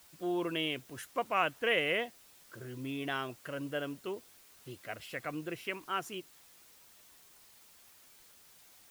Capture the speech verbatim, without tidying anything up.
पूर्णे पुष्पपात्रे कृमीणां क्रन्दनं तु विकर्षकं दृश्यम् आसीत्।